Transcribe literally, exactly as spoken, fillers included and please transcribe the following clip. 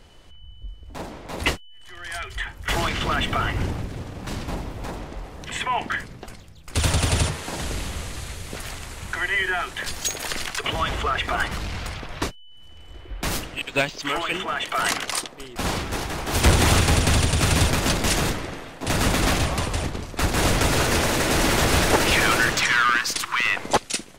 Incendiary out. Throwing flashbang. Smoke. Grenade out. Deploying flashbang. You guys smoking? Throwing flashbang. Counter-terrorists win.